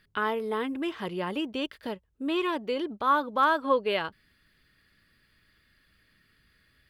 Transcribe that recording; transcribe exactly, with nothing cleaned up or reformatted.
Ireland में हरियाली देखकर मेरा दिल बाग बाग हो गया।